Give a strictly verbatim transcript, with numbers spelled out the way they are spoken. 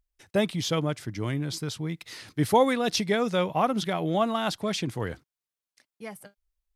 Thank you so much for joining us this week. Before we let you go, though, Autumn's got one last question for you. Yes.